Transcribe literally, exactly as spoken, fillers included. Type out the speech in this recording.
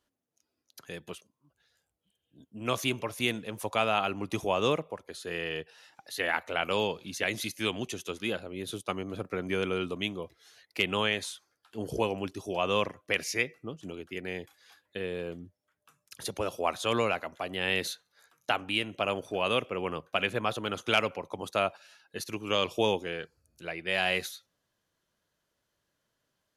eh, pues no cien por ciento enfocada al multijugador, porque se, se aclaró y se ha insistido mucho estos días. A mí eso también me sorprendió de lo del domingo, que no es un juego multijugador per se, ¿no? Sino que tiene eh, se puede jugar solo, la campaña es también para un jugador, pero bueno, parece más o menos claro por cómo está estructurado el juego que la idea es